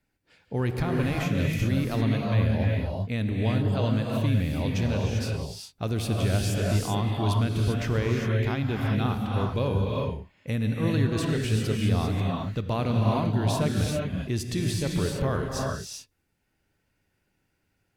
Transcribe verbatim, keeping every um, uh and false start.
or a combination of three element male and one element female genitals. Others suggest that the Ankh was meant to portray kind of knot or bow, and in earlier descriptions of the Ankh, the bottom longer segment is two separate parts.